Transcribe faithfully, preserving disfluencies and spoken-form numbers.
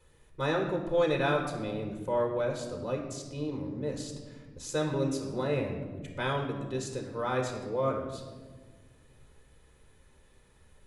My uncle pointed out to me in the far west a light steam or mist, a semblance of land which bounded the distant horizon of waters.